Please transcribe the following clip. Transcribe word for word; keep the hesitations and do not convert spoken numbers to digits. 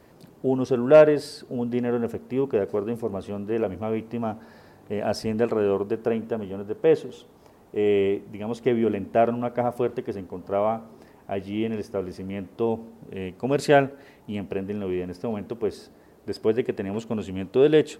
unos celulares, un dinero en efectivo que de acuerdo a información de la misma víctima eh, asciende alrededor de treinta millones de pesos. Eh, digamos que violentaron una caja fuerte que se encontraba allí en el establecimiento eh, comercial y emprenden la huida. En este momento, pues, después de que teníamos conocimiento del hecho,